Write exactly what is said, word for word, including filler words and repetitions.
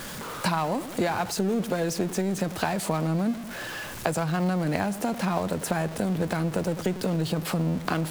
Tau, ja absolut, weil es witzig ist, ich habe drei Vornamen. Also Hanna mein erster, Tau der zweite und Vedanta der dritte und ich habe von Anfang